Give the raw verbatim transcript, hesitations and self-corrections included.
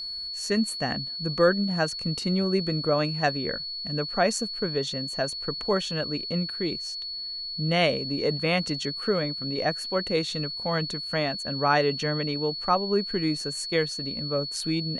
Since then, the burden has continually been growing heavier, and the price of provisions has proportionately increased. Nay, the advantage accruing from the exportation of corn to France and rye to Germany will probably produce a scarcity in both Sweden